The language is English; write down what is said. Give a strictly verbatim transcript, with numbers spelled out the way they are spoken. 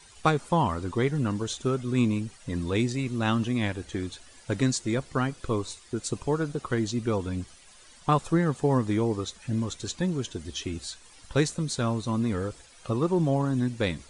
By far the greater number stood leaning in lazy, lounging attitudes against the upright posts that supported the crazy building, while three or four of the oldest and most distinguished of the chiefs placed themselves on the earth a little more in advance.